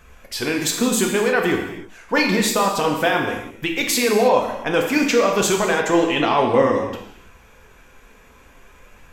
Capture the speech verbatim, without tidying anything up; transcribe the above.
Excellent exclusive new interview. Read his thoughts on family, the Ixian War, and the future of the supernatural in our world.